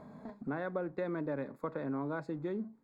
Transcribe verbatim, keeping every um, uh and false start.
nayaɓal temedere photo e nogas e joyyi